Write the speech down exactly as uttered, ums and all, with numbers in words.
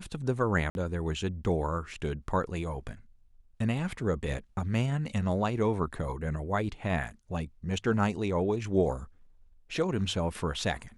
left of the veranda there was a door stood partly open, and after a bit a man in a light overcoat and a white hat, like Mister Knightley always wore, showed himself for a second.